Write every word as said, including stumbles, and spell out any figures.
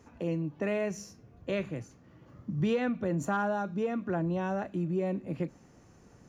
en tres ejes, bien pensada, bien planeada y bien ejecutada.